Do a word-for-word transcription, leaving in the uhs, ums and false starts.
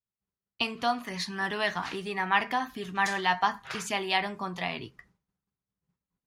Entonces Noruega y Dinamarca firmaron la paz y se aliaron contra Erik.